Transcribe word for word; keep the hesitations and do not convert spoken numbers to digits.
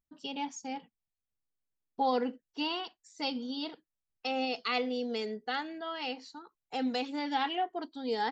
quiere hacer, ¿por qué seguir eh, alimentando eso en vez de darle oportunidades